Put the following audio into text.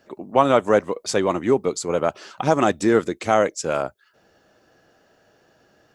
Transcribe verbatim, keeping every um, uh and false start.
When I've read, say, one of your books or whatever, I have an idea of the character,